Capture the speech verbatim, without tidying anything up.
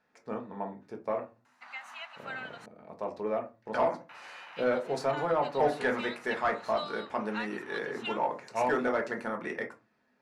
nu när man tittar. Du kan se uh, att allt står där på något ja. sätt. Uh, och sen har jag också... Och en riktig hypad pandemibolag. Ja. Skulle verkligen kunna bli